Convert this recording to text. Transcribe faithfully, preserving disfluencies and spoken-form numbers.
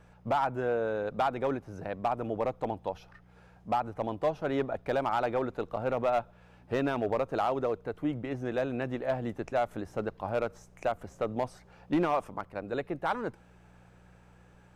بعد بعد جوله الذهاب، بعد مباراه تمنتاشر، بعد تمنتاشر يبقى الكلام على جوله القاهره بقى. هنا مباراه العوده والتتويج باذن الله للنادي الاهلي تتلعب في الاستاد القاهره، تتلعب في استاد مصر. لينا واقفه مع الكلام ده. لكن تعالوا